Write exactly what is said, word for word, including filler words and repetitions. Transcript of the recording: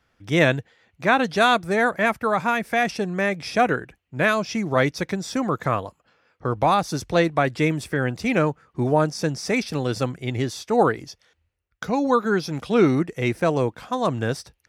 Again, got a job there after a high-fashion mag shuttered. Now she writes a consumer column. Her boss is played by James Ferrantino, who wants sensationalism in his stories. Co-workers include a fellow columnist,